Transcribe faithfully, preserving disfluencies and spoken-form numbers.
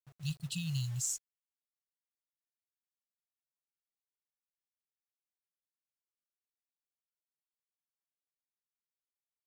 No he escuchado nada más.